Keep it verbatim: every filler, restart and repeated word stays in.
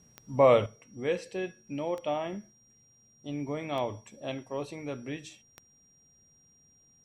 but wasted no time in going out and crossing the bridge.